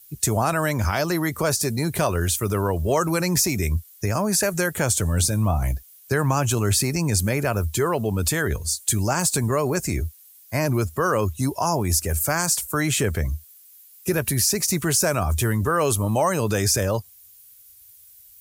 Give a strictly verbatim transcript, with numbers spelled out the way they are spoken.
to honoring highly requested new colors for their award-winning seating, they always have their customers in mind. Their modular seating is made out of durable materials to last and grow with you. And with Burrow, you always get fast, free shipping. Get up to sixty percent off during Burrow's Memorial Day sale